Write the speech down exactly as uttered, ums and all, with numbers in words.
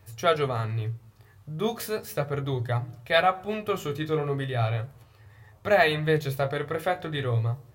cioè Giovanni. Dux sta per duca, che era appunto il suo titolo nobiliare. Pre invece sta per prefetto di Roma.